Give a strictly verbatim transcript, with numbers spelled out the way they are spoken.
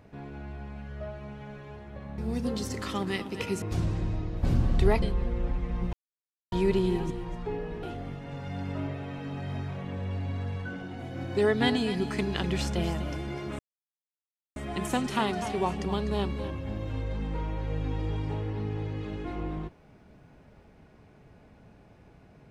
More than just a comment, because direct beauty. There are many who couldn't understand, and sometimes he walked among them.